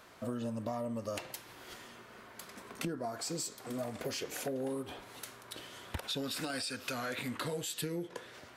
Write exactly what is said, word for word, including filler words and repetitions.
levers on the bottom of the gearboxes, and then we'll push it forward. So it's nice that uh, it can coast too.